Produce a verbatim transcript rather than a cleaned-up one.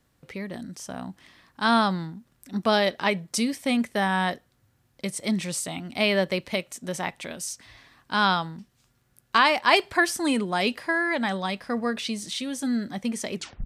appeared in. So, um, but I do think that it's interesting, A, that they picked this actress. Um, I I personally like her, and I like her work. She's she was in, I think it's a